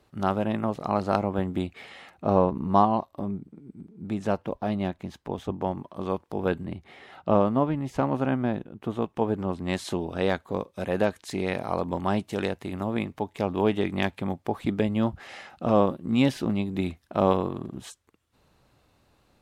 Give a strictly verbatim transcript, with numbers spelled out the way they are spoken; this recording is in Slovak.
na verejnosť, ale zároveň by mal byť za to aj nejakým spôsobom zodpovedný. Noviny samozrejme tú zodpovednosť nesú, hej, ako redakcie alebo majitelia tých novín, pokiaľ dôjde k nejakému pochybeniu, nie sú nikdy